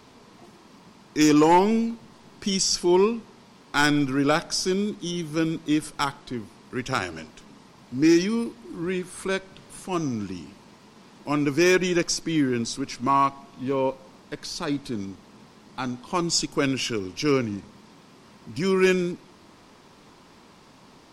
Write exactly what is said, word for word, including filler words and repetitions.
A long, peaceful, and relaxing, even if active, retirement. May you reflect fondly on the varied experience which marked your exciting and consequential journey during